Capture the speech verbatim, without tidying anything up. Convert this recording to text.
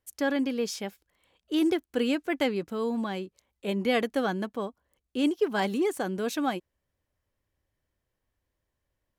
റെസ്റ്റോറന്റിലെ chef എൻറെ പ്രിയപ്പെട്ട വിഭവവുമായി എൻറെ അടുത്ത് വന്നപ്പോ എനിക്ക് വലിയ സന്തോഷമായി.